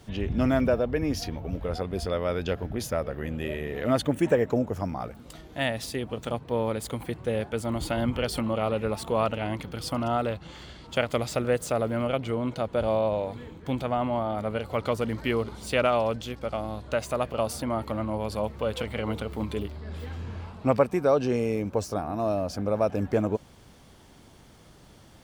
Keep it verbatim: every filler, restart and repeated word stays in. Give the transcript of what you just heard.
Non è andata benissimo, comunque la salvezza l'avevate già conquistata, quindi è una sconfitta che comunque fa male. Eh sì, purtroppo le sconfitte pesano sempre sul morale della squadra e anche personale. Certo la salvezza l'abbiamo raggiunta, però puntavamo ad avere qualcosa di in più sia da oggi, però testa alla prossima con la nuova Soppo e cercheremo i tre punti lì. Una partita oggi un po' strana, no? Sembravate in pieno